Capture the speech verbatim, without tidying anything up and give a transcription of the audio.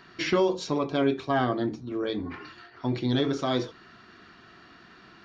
A short, solitary clown entered the ring, honking an oversized